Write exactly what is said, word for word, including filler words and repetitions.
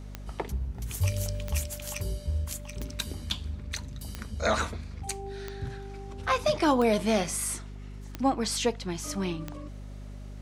Ugh. I think I'll wear this. Won't restrict my swing.